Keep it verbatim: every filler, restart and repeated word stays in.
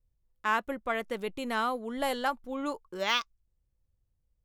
Apple பழத்த வெட்டினா உள்ள எல்லாம் புழு, உவ்வே.